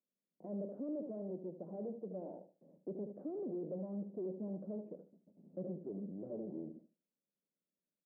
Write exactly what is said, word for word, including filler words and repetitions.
And the comic language is the hardest of all, because comedy belongs to its own culture. That is the language